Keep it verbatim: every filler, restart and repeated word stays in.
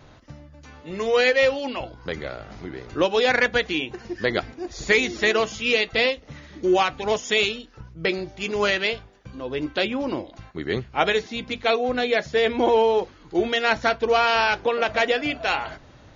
nueve uno. Venga, muy bien. Lo voy a repetir. Venga. seis cero siete, cuatro seis, veintinueve, noventa y uno. Muy bien. A ver si pica alguna y hacemos un menaza trois con la calladita.